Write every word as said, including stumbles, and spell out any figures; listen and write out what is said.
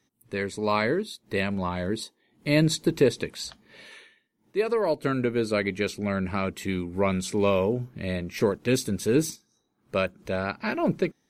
There's liars, damn liars, and statistics. The other alternative is I could just learn how to run slow and short distances, but uh, I don't think